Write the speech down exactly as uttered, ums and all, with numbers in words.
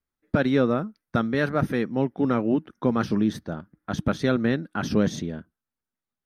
període també es va fer molt conegut com a solista, especialment a Suècia.